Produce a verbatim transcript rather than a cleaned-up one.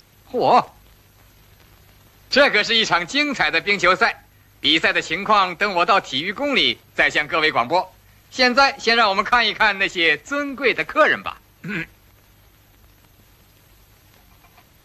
嚯，这可是一场精彩的冰球赛，比赛的情况等我到体育宫里再向各位广播。现在先让我们看一看那些尊贵的客人吧。嗯